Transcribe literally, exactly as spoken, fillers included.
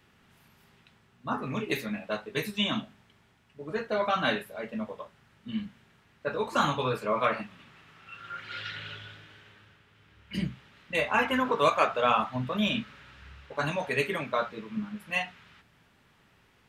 まず無理ですよね。だって別人やもん。僕絶対分かんないです、相手のこと。うん。だって奥さんのことですら分からへんのに。で、相手のこと分かったら本当にお金儲けできるんかっていう部分なんですね。